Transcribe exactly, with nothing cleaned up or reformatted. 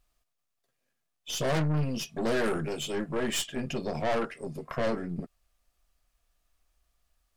Sirens blared as they raced into the heart of the crowded